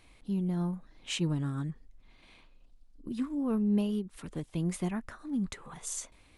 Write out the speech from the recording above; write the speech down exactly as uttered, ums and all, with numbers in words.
You know, she went on, you were made for the things that are coming to us.